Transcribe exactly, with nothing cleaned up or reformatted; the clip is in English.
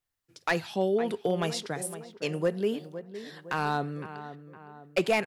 I hold all my stress inwardly. Um, again,